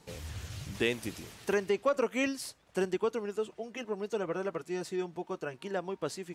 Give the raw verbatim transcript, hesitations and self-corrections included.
de Entity. treinta y cuatro kills, treinta y cuatro minutos, un kill por minuto. La verdad la partida ha sido un poco tranquila, muy pacífica.